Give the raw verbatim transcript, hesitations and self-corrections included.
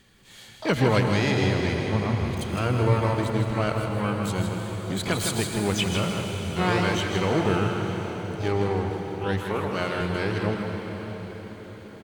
If you're like me, I mean, well, it's time to learn all these new platforms, and you just kind of stick to what you know. Right. And as you get older, you get a little gray fertile matter in there. You don't